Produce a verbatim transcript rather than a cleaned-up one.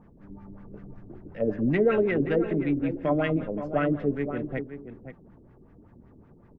as nearly as they can be defined on scientific and technical.